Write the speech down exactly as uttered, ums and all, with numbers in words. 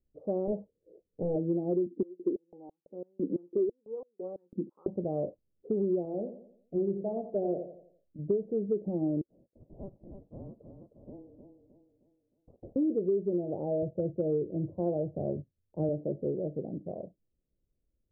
Cross uh, United States International. And so we really wanted to talk about who we are, and we thought that this is the time. Through the vision of I S S A and call ourselves I S S A Residential.